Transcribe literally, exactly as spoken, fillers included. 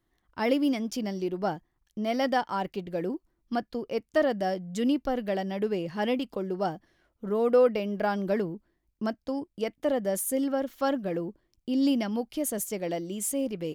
ಅಳಿವಿನಂಚಿನಲ್ಲಿರುವ ನೆಲದ ಆರ್ಕಿಡ್‌ಗಳು ಮತ್ತು ಎತ್ತರದ ಜುನಿಪರ್ ಗಳ ನಡುವೆ ಹರಡಿಕೊಳ್ಳುವ ರೋಡೋಡೆಂಡ್ರಾನ್ ಗಳು ಮತ್ತು ಎತ್ತರದ ಸಿಲ್ವರ್ ಫರ್ ಗಳು ಇಲ್ಲಿನ ಮುಖ್ಯ ಸಸ್ಯಗಳಲ್ಲಿ ಸೇರಿವೆ.